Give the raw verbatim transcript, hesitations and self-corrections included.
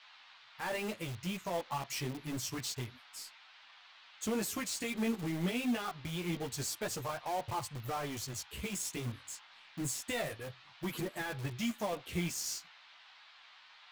adding a default option in switch statements. So in a switch statement, we may not be able to specify all possible values as case statements. Instead, we can add the default case